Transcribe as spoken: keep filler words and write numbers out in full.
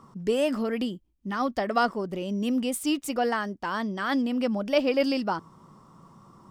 ಬೇಗ್ ಹೊರ್ಡಿ! ನಾವ್ ತಡವಾಗ್ ಹೋದ್ರೆ ನಿಮ್ಗೆ ಸೀಟ್ ಸಿಗೋಲ್ಲ ಅಂತ ನಾನ್ ನಿಮ್ಗೆ ಮೊದ್ಲೇ ಹೇಳಿರ್ಲಿಲ್ವಾ?